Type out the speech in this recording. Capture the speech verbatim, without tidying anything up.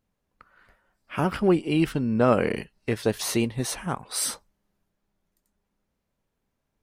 How can we even know if they've seen his house?